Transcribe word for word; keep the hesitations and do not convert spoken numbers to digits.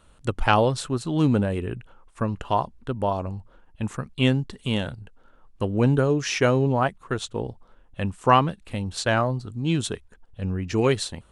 The palace was illuminated from top to bottom and from end to end. The windows shone like crystal, and from it came sounds of music and rejoicing.